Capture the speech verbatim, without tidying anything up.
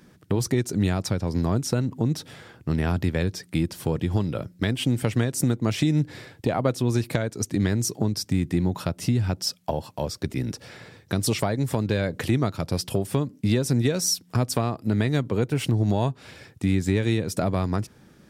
Los geht's im Jahr zweitausendneunzehn und, nun ja, die Welt geht vor die Hunde. Menschen verschmelzen mit Maschinen, die Arbeitslosigkeit ist immens und die Demokratie hat auch ausgedient. Ganz zu schweigen von der Klimakatastrophe. Years and Years hat zwar eine Menge britischen Humor, die Serie ist aber manchmal